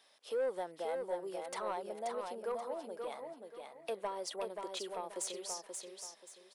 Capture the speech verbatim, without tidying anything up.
Heal them then while we have time, and then we can go home again, advised one of the chief officers.